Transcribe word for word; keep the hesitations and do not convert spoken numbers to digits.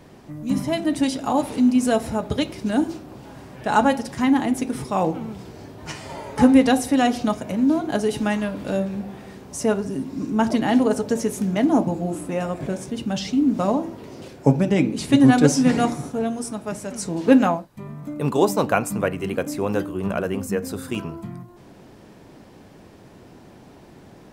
Mir fällt natürlich auf, in dieser Fabrik, ne, da arbeitet keine einzige Frau. Können wir das vielleicht noch ändern? Also ich meine, ähm, es ja, macht den Eindruck, als ob das jetzt ein Männerberuf wäre plötzlich, Maschinenbau. Unbedingt. Ich finde, da müssen wir noch, da muss noch was dazu. Genau. Im Großen und Ganzen war die Delegation der Grünen allerdings sehr zufrieden.